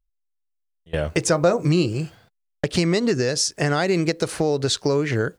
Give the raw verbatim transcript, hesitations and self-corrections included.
Yeah. It's about me. I came into this and I didn't get the full disclosure.